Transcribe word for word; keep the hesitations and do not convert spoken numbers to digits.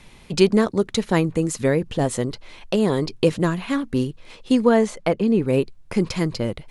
He did not look to find things very pleasant, and, if not happy, he was, at any rate, contented.